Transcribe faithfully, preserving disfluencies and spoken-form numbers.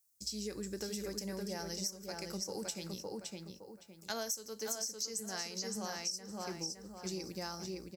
cítí, že už by to v životě neudělali, že jsou fakt jako poučení. Ale jsou to ty, co si přiznají na hlas chybu, že ji udělali.